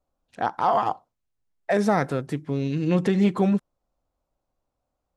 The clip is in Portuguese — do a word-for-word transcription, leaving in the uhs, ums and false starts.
Ah, ah, ah, exato, tipo, não tem nem como